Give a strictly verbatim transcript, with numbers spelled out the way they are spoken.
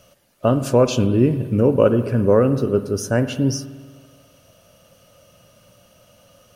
Unfortunately, nobody can warrant that the sanctions